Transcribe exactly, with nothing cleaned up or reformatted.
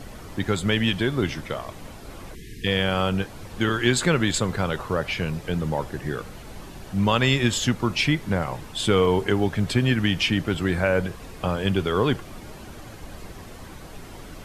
because maybe you did lose your job. And there is going to be some kind of correction in the market here. Money is super cheap now, so it will continue to be cheap as we head uh, into the early